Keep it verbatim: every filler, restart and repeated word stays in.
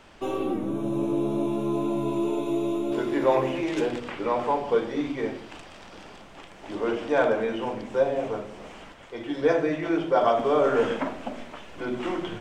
Cet évangile de l'enfant prodigue qui revient à la maison du Père est une merveilleuse parabole de toute